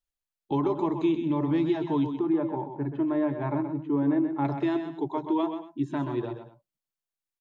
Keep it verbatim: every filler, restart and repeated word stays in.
Orokorki Norvegiako historiako pertsonaia garrantzitsuenen artean kokatua izan ohi da.